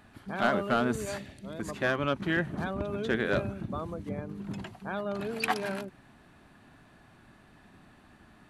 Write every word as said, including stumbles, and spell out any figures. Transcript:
Alright, we found this this cabin up here. Hallelujah. Check it out. Bum again. Hallelujah.